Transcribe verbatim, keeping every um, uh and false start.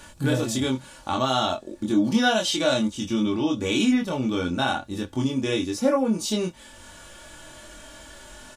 그래서 네. 지금 아마 이제 우리나라 시간 기준으로 내일 정도였나 이제 본인들의 이제 새로운 신